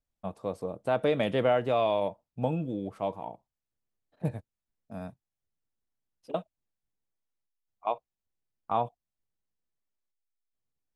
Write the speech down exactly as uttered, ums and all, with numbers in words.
啊，特色，在北美这边儿叫蒙古烧烤。嗯，行，好，好。